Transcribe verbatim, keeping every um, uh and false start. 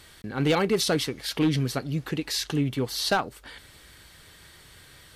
And the idea of social exclusion was that you could exclude yourself.